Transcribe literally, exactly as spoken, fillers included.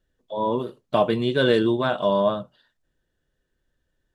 อ๋อต่อไปนี้ก็เลยรู้ว่าอ๋อ